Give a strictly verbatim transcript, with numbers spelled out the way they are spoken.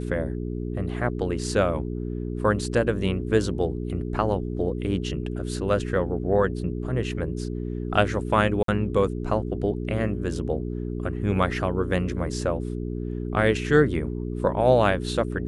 warfare, and happily so, for instead of the invisible, impalpable agent of celestial rewards and punishments, I shall find one both palpable and visible, on whom I shall revenge myself. I assure you, for all I have suffered